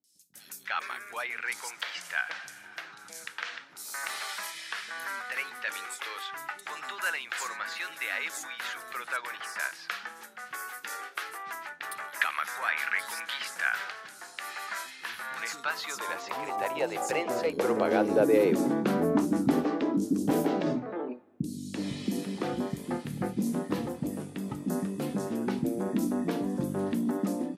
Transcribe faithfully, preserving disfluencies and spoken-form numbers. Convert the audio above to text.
Camaguay Reconquista. treinta minutos con toda la información de Aebu y sus protagonistas. Camaguay Reconquista. Un espacio de la Secretaría de Prensa y Propaganda de Aebu.